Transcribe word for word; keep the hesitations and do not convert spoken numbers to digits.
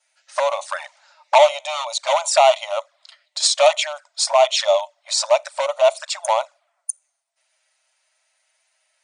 photo frame. All you do is go inside here. To start your slideshow, you select the photograph that you want.